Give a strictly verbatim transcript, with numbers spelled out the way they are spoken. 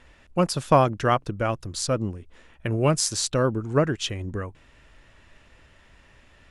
Once a fog dropped about them suddenly, and once the starboard rudder chain broke.